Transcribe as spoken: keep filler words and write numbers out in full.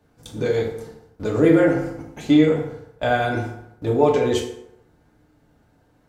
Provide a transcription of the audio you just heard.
the, the river here, and the water is